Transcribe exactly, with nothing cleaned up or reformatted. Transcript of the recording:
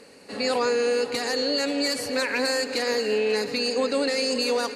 كأن لم يسمعها كأن في أذنيه